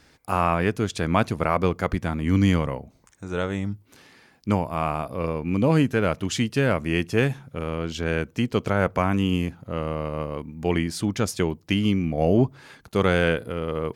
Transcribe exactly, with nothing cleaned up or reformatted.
A je tu ešte aj Maťo Vrábel, kapitán juniorov. Zdravím. No a e, mnohí teda tušíte a viete, e, že títo traja páni e, boli súčasťou tímov, ktoré e,